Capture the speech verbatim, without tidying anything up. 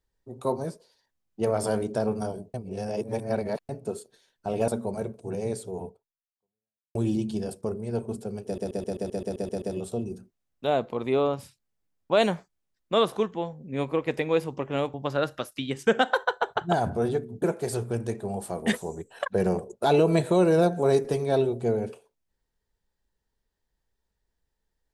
que comes, ya vas a evitar una enfermedad de atragantamientos. Al gas a comer purés o muy líquidas por miedo justamente al, al- al- al- al- al- al- al- lo sólido. Ah, por Dios. Bueno, no los culpo. Yo creo que tengo eso porque no me puedo pasar las pastillas. Nada, pero yo creo que eso cuente como fagofobia. Pero a lo mejor, ¿verdad? Por ahí tenga algo que ver.